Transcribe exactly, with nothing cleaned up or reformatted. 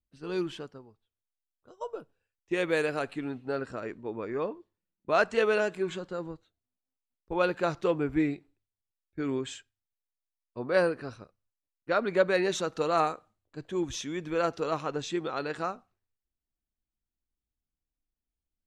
זה לא ירושת אבות. ככה אומר. תהיה בעיניך כאילו ניתנה לך בו ביום, ואל תהיה בעיניך כירושת אבות. פה מה לקח טוב מביא פירוש, אומר ככה, גם לגבי העניין של התורה, כתוב שיהיו דברי התורה חדשים מעליך,